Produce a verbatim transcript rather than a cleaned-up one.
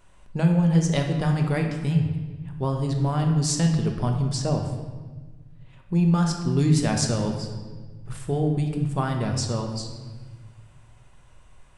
No one has ever done a great thing while his mind was centered upon himself. We must lose ourselves before we can find ourselves.